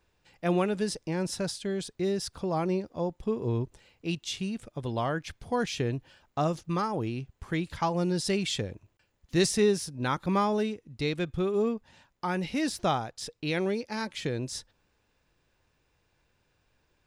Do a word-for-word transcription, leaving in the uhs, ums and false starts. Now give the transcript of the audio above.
And one of his ancestors is Kalaniʻopuʻu, a chief of a large portion of Maui pre-colonization. This is Nakamali David Pu'u on his thoughts and reactions